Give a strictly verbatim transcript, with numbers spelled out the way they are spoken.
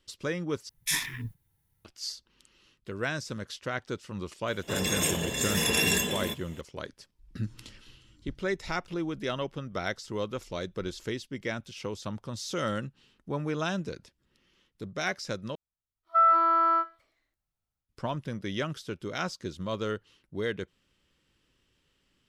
was playing with the ransom extracted from the flight attendant in return for being quiet during the flight. He played happily with the unopened bags throughout the flight, but his face began to show some concern when we landed. The bags had no... prompting the youngster to ask his mother where the